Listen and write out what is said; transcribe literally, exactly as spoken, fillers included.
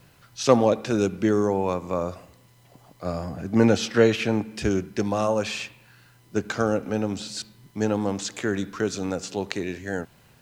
somewhat to the Bureau of uh, uh, Administration to demolish the current minimum, minimum security prison that's located here.